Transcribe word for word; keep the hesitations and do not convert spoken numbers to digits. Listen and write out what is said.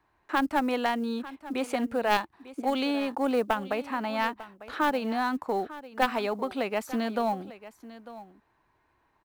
हान्थामेलानि बेसेनफोरा गले गले बांबाय थानाया थारैनो आंखौ गाहायाव बोख्लायगासिनो दं।